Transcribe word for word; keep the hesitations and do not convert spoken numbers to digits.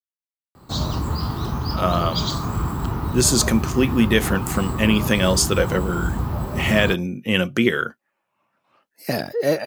Um, this is completely different from anything else that I've ever had in, in a beer. Yeah.